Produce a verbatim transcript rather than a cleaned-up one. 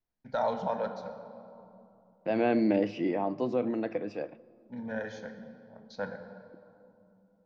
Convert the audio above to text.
انت عاوزه على الواتساب. تمام ماشي، هنتظر منك الرسالة. ماشي يا كبير. سلام.